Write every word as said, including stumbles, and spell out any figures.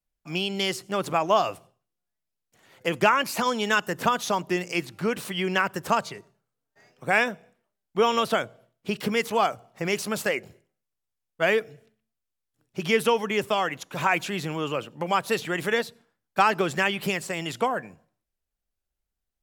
meanness. No, it's about love. If God's telling you not to touch something, it's good for you not to touch it. Okay? We all know, sorry. He commits what? He makes a mistake. Right? He gives over the authority. It's high treason. But watch this. You ready for this? God goes, now you can't stay in this garden.